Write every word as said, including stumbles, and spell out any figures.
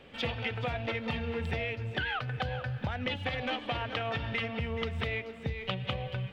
Check it from the music. Man, me say no bad up the music.